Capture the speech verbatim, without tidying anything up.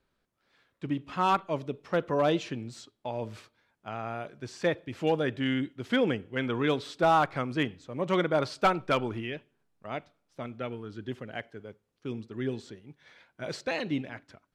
to be part of the preparations of uh, the set before they do the filming, when the real star comes in. So I'm not talking about a stunt double here, right? Stunt double is a different actor that films the real scene. Uh, a stand-in actor.